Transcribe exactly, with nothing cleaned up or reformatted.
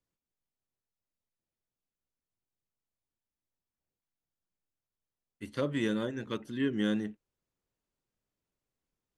E tabii yani aynen katılıyorum yani.